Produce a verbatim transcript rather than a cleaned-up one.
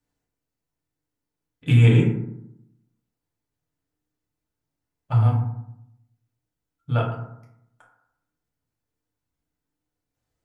ايه ايه؟ اها. لا.